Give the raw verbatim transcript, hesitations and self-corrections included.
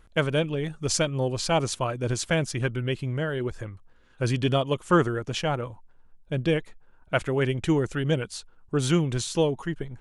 Evidently, the sentinel was satisfied that his fancy had been making merry with him, as he did not look further at the shadow, and Dick, after waiting two or three minutes, resumed his slow creeping.